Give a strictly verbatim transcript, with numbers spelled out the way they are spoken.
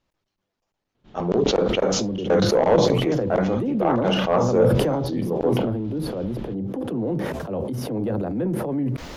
Am Mozartplatz steigst du aus und gehst einfach die Wagnerstraße. quarante-huit euros sur la ligne deux sera disponible pour tout le monde. Alors ici on garde la même formule.